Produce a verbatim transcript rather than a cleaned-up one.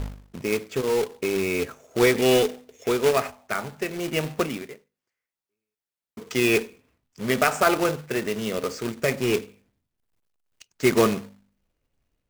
De hecho, eh, juego, juego bastante en mi tiempo libre. Porque me pasa algo entretenido. Resulta que, que con,